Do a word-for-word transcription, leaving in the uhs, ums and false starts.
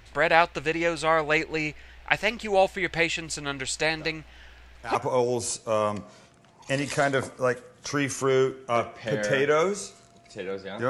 spread out the videos are lately. I thank you all for your patience and understanding. Apples, um, any kind of like tree fruit, uh, potatoes. Potatoes, yeah.